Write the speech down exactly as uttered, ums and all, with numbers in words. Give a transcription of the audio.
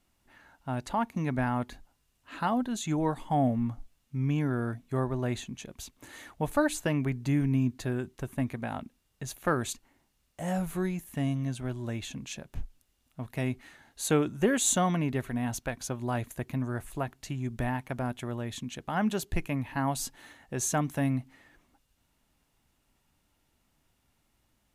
uh, talking about how does your home mirror your relationships. Well, first thing we do need to, to think about is first, everything is relationship, okay? So there's so many different aspects of life that can reflect to you back about your relationship. I'm just picking house as something